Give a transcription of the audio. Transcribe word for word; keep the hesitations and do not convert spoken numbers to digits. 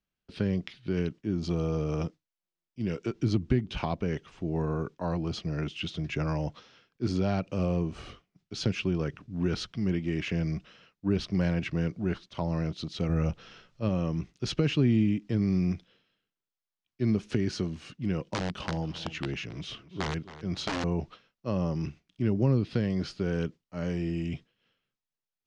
I think that is a, you know, is a big topic for our listeners just in general, is that of essentially like risk mitigation, risk management, risk tolerance, et cetera. Um, especially in in the face of, you know, uncalm situations, right? And so, um, you know, one of the things that I